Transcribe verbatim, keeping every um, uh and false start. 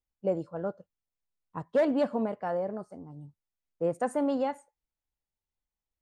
le dijo al otro. Aquel viejo mercader nos engañó. De estas semillas